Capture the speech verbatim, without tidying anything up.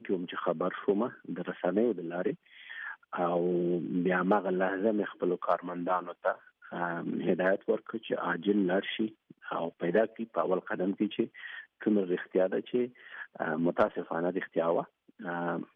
کوم چې خبر شوم د رسنیو د لارې او بیا مغه لحظه مې خپل کارمندانو ته هدایت ورکړ چې عاجل لارشي او پیدا کی په اول قدم کې چې کوم اختیار ده چې متاسفانه اختیار